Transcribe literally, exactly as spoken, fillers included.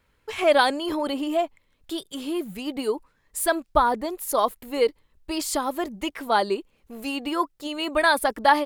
ਹੈਰਾਨੀ ਹੋ ਰਹੀ ਹੈ ਕੀ ਇਹ ਵੀਡੀਓ ਸੰਪਾਦਨ ਸਾਫਟਵੇਅਰ ਪੇਸ਼ਾਵਰ ਦਿੱਖ ਵਾਲੇ ਵੀਡੀਓ ਕਿਵੇਂ ਬਣਾ ਸਕਦਾ ਹੈ।